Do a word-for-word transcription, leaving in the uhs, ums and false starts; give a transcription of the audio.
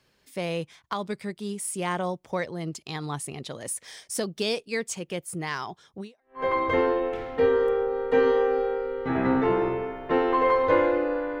Bay, Albuquerque, Seattle, Portland, and Los Angeles. So get your tickets now. We